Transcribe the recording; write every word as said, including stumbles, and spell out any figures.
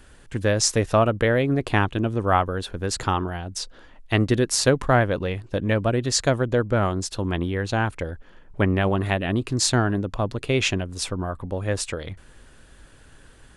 For this they thought of burying the captain of the robbers with his comrades, and did it so privately that nobody discovered their bones till many years after, when no one had any concern in the publication of this remarkable history.